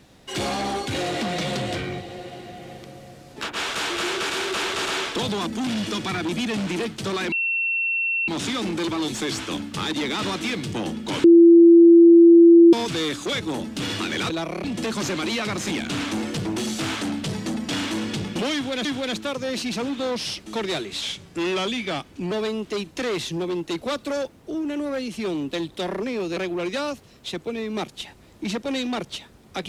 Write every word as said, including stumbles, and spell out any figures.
Todo a punto para vivir en directo la emoción del baloncesto. Ha llegado a tiempo con de juego. Adelante, José María García. Muy buenas, muy buenas tardes y saludos cordiales. La Liga noventa y tres noventa y cuatro, una nueva edición del torneo de regularidad, se pone en marcha. Y se pone en marcha aquí